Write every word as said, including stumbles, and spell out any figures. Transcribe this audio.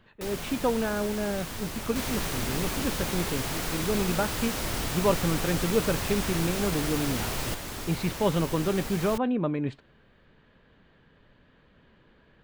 Eh, cito una, una, un piccolissimo studio, uno studio statunitense che gli uomini baschi divorziano il trentadue per cento in meno degli uomini alti e si sposano con donne più giovani ma meno istruite.